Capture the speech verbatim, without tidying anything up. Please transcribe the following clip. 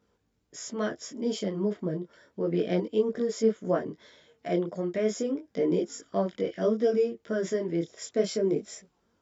Smart Nation movement will be an inclusive one, encompassing the needs of the elderly persons with special needs.